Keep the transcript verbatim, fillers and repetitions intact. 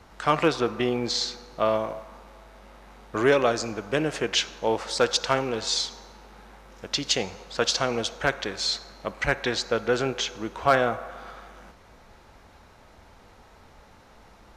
Countless of beings are realizing the benefit of such timeless teaching, such timeless practice, a practice that doesn't require